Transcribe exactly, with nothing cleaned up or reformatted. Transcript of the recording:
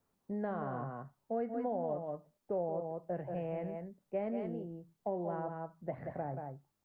Na, oedd modd dod yr hen geni olaf ddechrau.